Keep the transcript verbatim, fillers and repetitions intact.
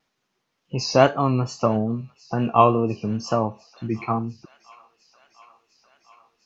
He sat on a stone and allowed himself to become.